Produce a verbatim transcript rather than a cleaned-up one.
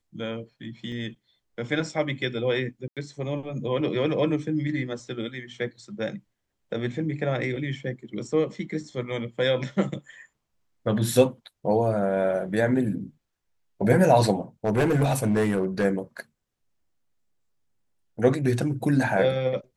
لا، في في كان في ناس صحابي كده، اللي هو ايه ده كريستوفر نولان، اقول له يقول له اقول له الفيلم مين اللي بيمثله، يقول لي مش فاكر صدقني. طب الفيلم بيتكلم عن ايه؟ يقول لي مش فاكر، بس هو في كريستوفر نولان فيلا. فبالظبط هو بيعمل وبيعمل عظمة، هو بيعمل لوحة فنية قدامك. الراجل بيهتم بكل حاجة.